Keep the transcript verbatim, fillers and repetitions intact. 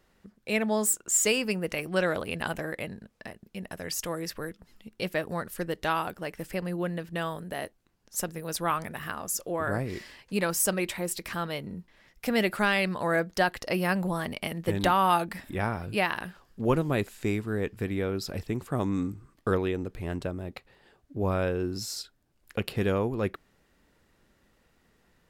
animals saving the day, literally. In other in in other stories where if it weren't for the dog, like the family wouldn't have known that something was wrong in the house, or right. you know, somebody tries to come and commit a crime or abduct a young one, and the and, dog. Yeah. Yeah. One of my favorite videos, I think from early in the pandemic, was a kiddo like